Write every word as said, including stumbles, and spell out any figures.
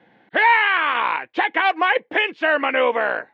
Yeah! Check out my pincer maneuver!